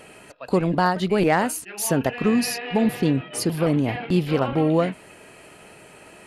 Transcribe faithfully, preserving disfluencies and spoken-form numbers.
Corumbá de Goiás, Santa Cruz, Bonfim, Silvânia e Vila Boa.